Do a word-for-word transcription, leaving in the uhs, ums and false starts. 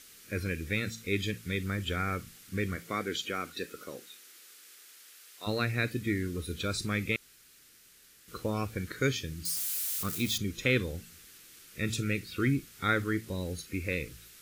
as an advanced agent made my job, made my father's job difficult. All I had to do was adjust my game, cloth and cushions on each new table, and to make three ivory balls behave.